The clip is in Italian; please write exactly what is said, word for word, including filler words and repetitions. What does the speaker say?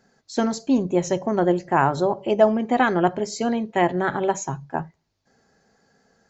Sono spinti a seconda del caso ed aumenteranno la pressione interna alla sacca.